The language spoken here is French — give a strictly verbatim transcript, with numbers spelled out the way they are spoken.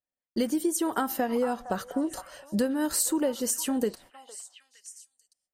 Les divisions inférieures, par contre, demeurent sous la gestion des